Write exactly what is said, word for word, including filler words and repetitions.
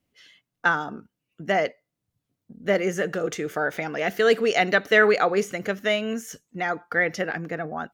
um, that that is a go-to for our family. I feel like we end up there. We always think of things. Now, granted, I'm going to want